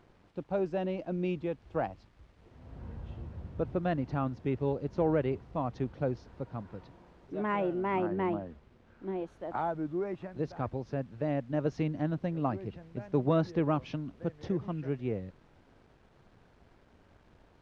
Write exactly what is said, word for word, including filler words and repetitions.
to pose any immediate threat. But for many townspeople, it's already far too close for comfort. Mai, mai, mai. This couple said they'd never seen anything like it. It's the worst eruption for two hundred years.